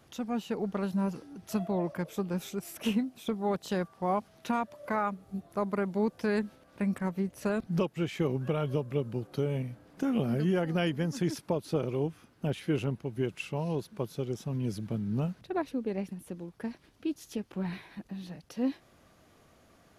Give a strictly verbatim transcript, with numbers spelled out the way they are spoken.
Trzeba się ubrać na cebulkę przede wszystkim, żeby było ciepło. Czapka, dobre buty, rękawice. Dobrze się ubrać, dobre buty. Tyle. I jak najwięcej spacerów na świeżym powietrzu. Spacery są niezbędne. Trzeba się ubierać na cebulkę, pić ciepłe rzeczy.